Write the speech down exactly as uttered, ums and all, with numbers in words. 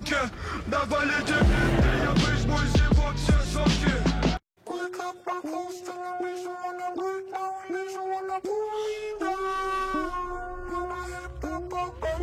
Давай летим, я весь мой зевок, все сотки. Wake up, I'm close to the mission, wanna break down, mission, wanna push down.